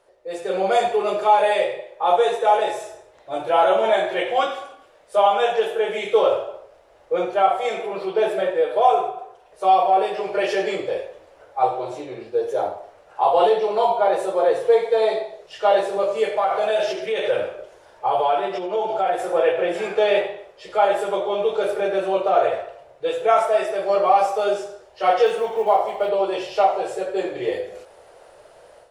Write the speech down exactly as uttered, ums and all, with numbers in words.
Este momentul în care aveți de ales între a rămâne în trecut sau a merge spre viitor. Între a fi într-un județ medieval sau a vă alege un președinte al Consiliului Județean. A vă alege un om care să vă respecte și care să vă fie partener și prieten. A vă alege un om care să vă reprezinte și care să vă conducă spre dezvoltare. Despre asta este vorba astăzi și acest lucru va fi pe douăzeci și șapte septembrie.